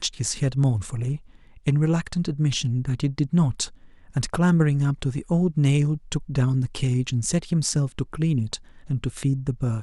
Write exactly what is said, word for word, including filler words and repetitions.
scratched his head mournfully, in reluctant admission that it did not, and clambering up to the old nail took down the cage and set himself to clean it and to feed the bird.